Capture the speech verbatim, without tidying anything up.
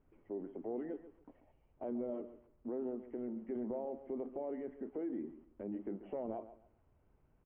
we'll be supporting it. And uh, residents can get involved with the fight against graffiti, and you can sign up